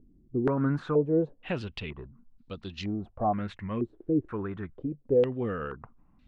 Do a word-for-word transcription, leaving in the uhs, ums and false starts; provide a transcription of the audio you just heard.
The Roman soldiers hesitated, but the Jews promised most faithfully to keep their word.